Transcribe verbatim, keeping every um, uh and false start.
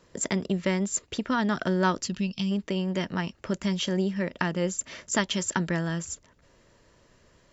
and events, people are not allowed to bring anything that might potentially hurt others, such as umbrellas.